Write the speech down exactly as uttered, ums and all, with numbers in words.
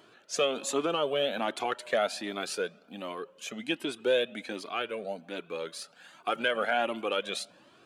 So so then I went and I talked to Cassie and I said, you know, should we get this bed? Because I don't want bed bugs. I've never had them, but I just,